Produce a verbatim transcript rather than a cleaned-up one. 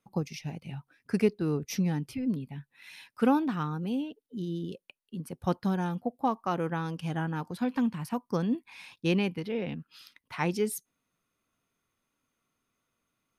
바꿔 주셔야 돼요. 그게 또 중요한 팁입니다. 그런 다음에 이 인제 버터랑 코코아 가루랑 계란하고 설탕 다 섞은 얘네들을 다이제스